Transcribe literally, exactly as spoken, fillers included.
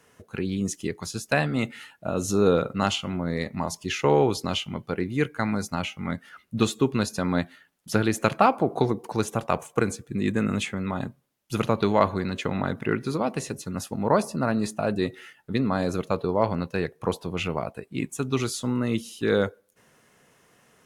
українській екосистемі з нашими маски-шоу, з нашими перевірками, з нашими доступностями взагалі стартапу, коли, коли стартап, в принципі, єдине, на що він має звертати увагу і на чому має пріоритизуватися, це на своєму рості на ранній стадії, він має звертати увагу на те, як просто виживати. І це дуже сумний